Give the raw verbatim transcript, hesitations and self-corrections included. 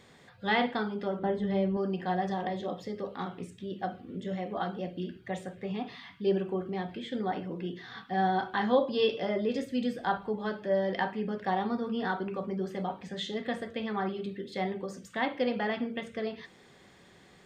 गैर कानूनी तौर पर जो है वो निकाला जा रहा है जॉब से, तो आप इसकी अब जो है वो आगे अपील कर सकते हैं, लेबर कोर्ट में आपकी सुनवाई होगी। आई होप ये लेटेस्ट वीडियोस आपको बहुत आपके लिए बहुत कारआमद होगी। आप इनको अपने दोस्त अहबाब के साथ शेयर कर सकते हैं। हमारे यूट्यूब चैनल को सब्सक्राइब करें, बेल आइकन प्रेस करें।